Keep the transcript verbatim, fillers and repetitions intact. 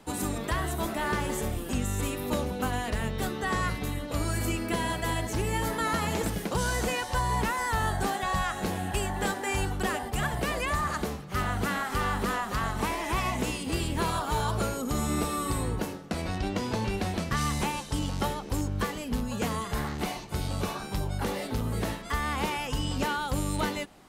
Uso das vocais e se for para cantar, use cada dia mais. Use para adorar e também pra gargalhar. Ha ha ha ha ha he he hi ho ho hu. A e i o u aleluia. A e i o u aleluia.